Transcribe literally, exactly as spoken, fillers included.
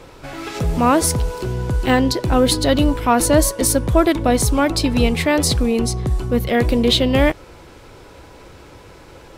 Mosque, and our studying process is supported by smart T V and trans screens with air conditioner